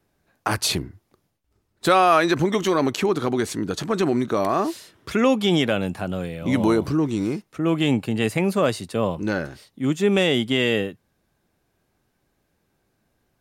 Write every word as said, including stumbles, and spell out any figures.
아침. 자, 이제 본격적으로 한번 키워드 가보겠습니다. 첫 번째 뭡니까? 플로깅이라는 단어예요. 이게 뭐예요, 플로깅이? 플로깅 굉장히 생소하시죠? 네. 요즘에 이게